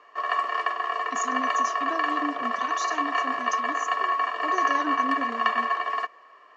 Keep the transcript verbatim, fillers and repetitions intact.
Es handelt sich überwiegend um Grabsteine von Altaristen oder deren Angehörigen.